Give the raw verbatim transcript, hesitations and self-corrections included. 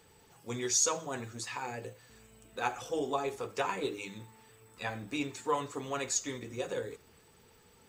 When you're someone who's had that whole life of dieting and being thrown from one extreme to the other,